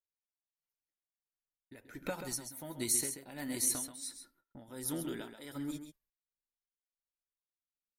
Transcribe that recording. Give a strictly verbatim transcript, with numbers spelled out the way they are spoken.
La plupart des enfants décèdent à la naissance en raison de la hernie.